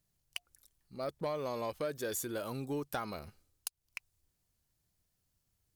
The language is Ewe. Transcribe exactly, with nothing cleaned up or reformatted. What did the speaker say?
Mekpɔ lɔlɔ̃ ƒe dzesi le ŋgó tame.